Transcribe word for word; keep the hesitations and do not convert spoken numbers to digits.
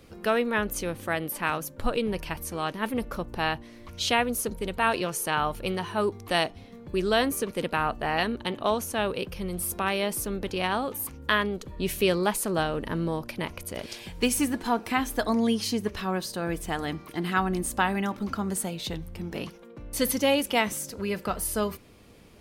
going round to a friend's house, putting the kettle on, having a cuppa, sharing something about yourself in the hope that we learn something about them and also it can inspire somebody else and you feel less alone and more connected. This is the podcast that unleashes the power of storytelling and how an inspiring open conversation can be. So today's guest, we have got Sophie.